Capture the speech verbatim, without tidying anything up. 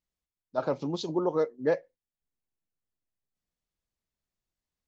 ده كان في الموسم كله جاي.